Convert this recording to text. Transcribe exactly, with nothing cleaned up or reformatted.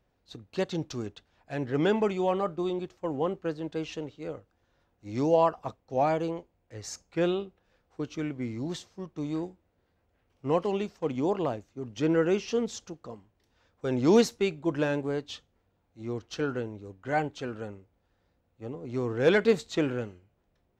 So, get into it, and remember, you are not doing it for one presentation here. You are acquiring a skill which will be useful to you not only for your life, your generations to come. When you speak good language, your children, your grandchildren, you know, your relatives' children,